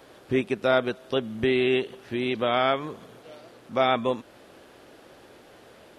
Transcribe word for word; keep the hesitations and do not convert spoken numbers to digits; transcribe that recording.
في كتاب الطب في باب باب